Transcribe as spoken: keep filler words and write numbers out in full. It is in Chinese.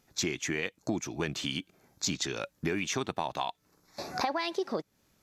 解决雇主问题。记者刘玉秋的报道。台湾一口